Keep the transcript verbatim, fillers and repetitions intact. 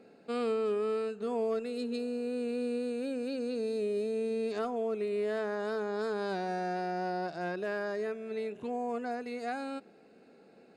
دونه أولياء لا يملكون لأنفسهم